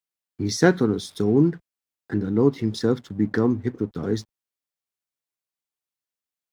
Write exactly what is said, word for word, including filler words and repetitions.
He sat on a stone and allowed himself to become hypnotized